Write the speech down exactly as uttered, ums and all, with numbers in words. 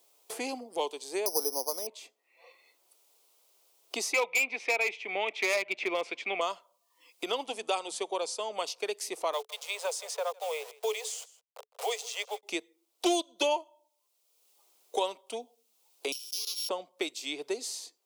Afirmo, volto a dizer, vou ler novamente, que se alguém disser a este monte, ergue-te e lança-te no mar, e não duvidar no seu coração, mas crer que se fará o que diz, assim será com ele. Por isso, vos digo que tudo quanto em oração pedirdes,